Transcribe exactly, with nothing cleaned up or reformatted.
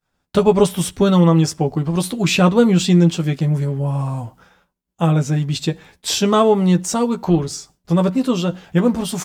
to po prostu spłynął na mnie spokój. Po prostu usiadłem już innym człowiekiem. Mówię, wow, ale zajebiście. Trzymało mnie cały kurs. To nawet nie to, że ja byłem po prostu